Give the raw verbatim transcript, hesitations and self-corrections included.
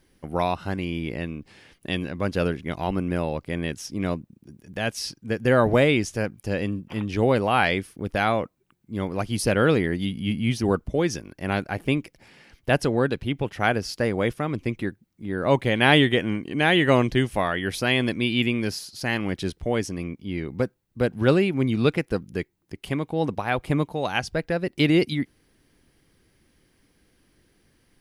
raw honey and and a bunch of other, you know, almond milk, and it's, you know, that's that there are ways to to in, enjoy life without, you know, like you said earlier, you, you use the word poison, and I, I think that's a word that people try to stay away from and think you're you're okay. Now you're getting now you're going too far. You're saying that me eating this sandwich is poisoning you, but but really, when you look at the the, the chemical, the biochemical aspect of it, it it you.